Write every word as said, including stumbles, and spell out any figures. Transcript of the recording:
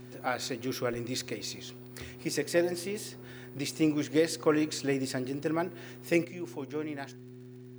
as usual in these cases. His Excellencies, distinguished guests, colleagues, ladies and gentlemen, thank you for joining us.